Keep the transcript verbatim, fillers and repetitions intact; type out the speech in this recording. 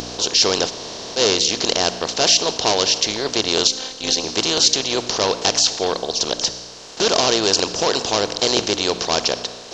showing the ways you can add professional polish to your videos using Video Studio Pro X four Ultimate. Good audio is an important part of any video project.